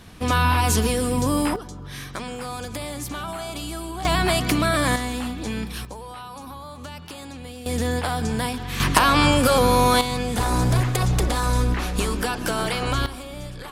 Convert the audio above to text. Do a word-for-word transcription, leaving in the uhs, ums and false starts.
My eyes of you, I'm gonna dance my way to you and make mine. Oh, I won't hold back in the middle of the night. I'm going down, down, down. You got caught in my